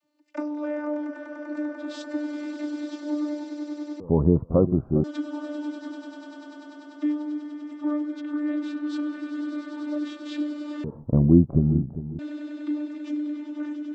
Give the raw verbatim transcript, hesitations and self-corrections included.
For his purposes. And we can